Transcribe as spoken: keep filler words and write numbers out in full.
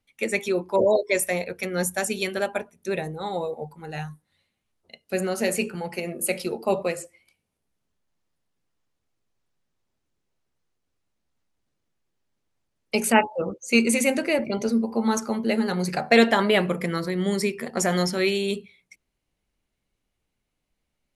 que se equivocó o que, está, o que no está siguiendo la partitura, ¿no? O, o como la, pues no sé, sí, como que se equivocó, pues. Exacto. Sí, sí siento que de pronto es un poco más complejo en la música, pero también porque no soy música, o sea, no soy